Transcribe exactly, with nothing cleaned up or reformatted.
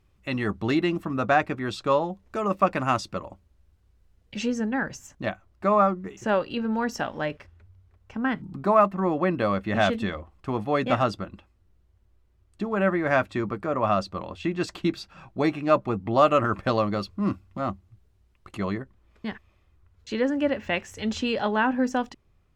and you're bleeding from the back of your skull, go to the fucking hospital. She's a nurse. Yeah. Go out. So even more so, like, come on. Go out through a window if you, you have should... to, to avoid yeah. the husband. Do whatever you have to, but go to a hospital. She just keeps waking up with blood on her pillow and goes, hmm, well, peculiar. Yeah. She doesn't get it fixed, and she allowed herself to